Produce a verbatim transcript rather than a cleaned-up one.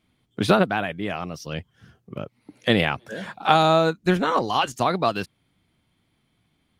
which is not a bad idea, honestly. But anyhow, uh, there's not a lot to talk about this.